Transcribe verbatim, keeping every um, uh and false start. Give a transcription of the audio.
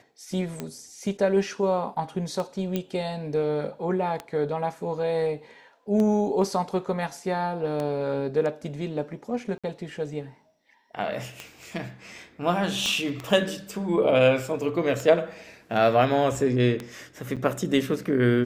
Si, vous, si tu as le choix entre une sortie week-end euh, au lac, euh, dans la forêt ou au centre commercial euh, de la petite ville la plus proche, lequel tu choisirais? Ah ouais. Moi, je suis pas du tout euh, centre commercial. Euh, vraiment, c'est, ça fait partie des choses que,